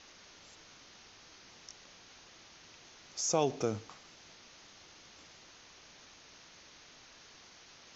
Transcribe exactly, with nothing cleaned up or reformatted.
салто